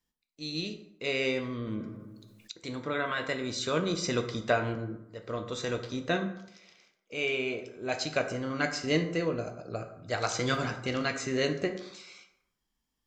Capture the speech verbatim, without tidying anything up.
y eh, tiene un programa de televisión y se lo quitan, de pronto se lo quitan. Eh, la chica tiene un accidente, o la, la, ya la señora tiene un accidente